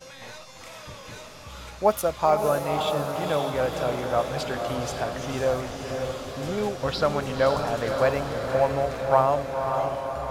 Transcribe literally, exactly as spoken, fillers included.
What's up, Hogline Nation? You know we gotta tell you about Mister T's Tuxedos. Do you or someone you know have a wedding, formal, prom,